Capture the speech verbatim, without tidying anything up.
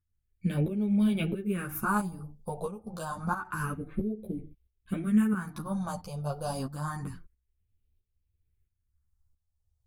nagwo n'omwanya gw'ebyafaayo ogurikugamba aha bukuku hamwe n'abantu b'omu matemba ga Uganda.